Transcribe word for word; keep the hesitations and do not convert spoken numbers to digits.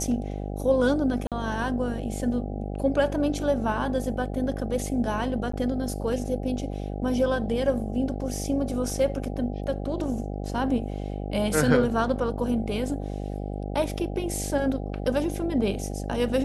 assim, rolando naquela água e sendo completamente levadas e batendo a cabeça em galho, batendo nas coisas, de repente uma geladeira vindo por cima de você, porque tá, tá tudo, sabe, é, sendo uhum. levado pela correnteza. Aí fiquei pensando, eu vejo um filme desses, aí eu vejo